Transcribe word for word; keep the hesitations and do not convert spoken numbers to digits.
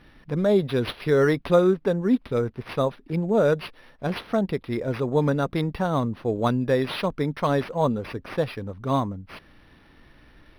The Major's fury clothed and reclothed itself in words as frantically as a woman up in town for one day's shopping tries on a succession of garments.